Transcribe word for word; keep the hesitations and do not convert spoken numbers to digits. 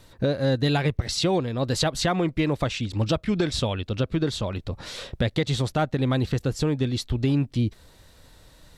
eh, della repressione, no? De, siamo in pieno fascismo, già più del solito, già più del solito, perché ci sono state le manifestazioni degli studenti